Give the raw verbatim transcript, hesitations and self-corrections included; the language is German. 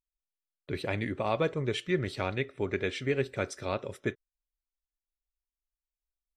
Durch eine Überarbeitung der Spielmechanik wurde der Schwierigkeitsgrad auf